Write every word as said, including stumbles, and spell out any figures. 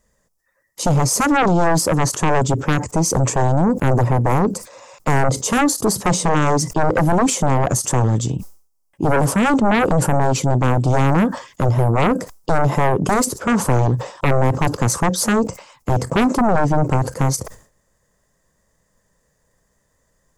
She has several years of astrology practice and training under her belt and chose to specialize in evolutionary astrology. You will find more information about Diana and her work in her guest profile on my podcast website at Quantum Living Podcast.